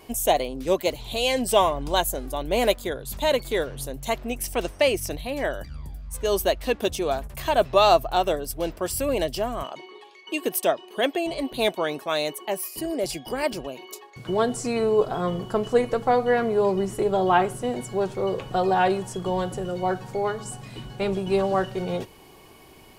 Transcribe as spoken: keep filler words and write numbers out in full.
setting, you'll get hands-on lessons on manicures, pedicures, and techniques for the face and hair. Skills that could put you a cut above others when pursuing a job. You could start primping and pampering clients as soon as you graduate. Once you um, complete the program, you'll receive a license which will allow you to go into the workforce and begin working in